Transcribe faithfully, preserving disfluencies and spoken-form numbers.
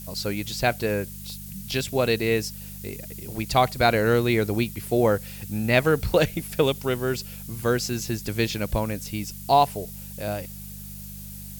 So you just have to, just what it is. We talked about it earlier the week before. Never play Philip Rivers versus his division opponents. He's awful. Uh,